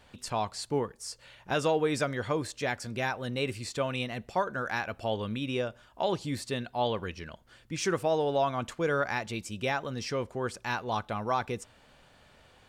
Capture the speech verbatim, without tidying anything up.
Talk Sports. As always, I'm your host, Jackson Gatlin, native Houstonian and partner at Apollo Media, all Houston, all original. Be sure to follow along on Twitter at J T Gatlin, the show, of course, at Locked On Rockets.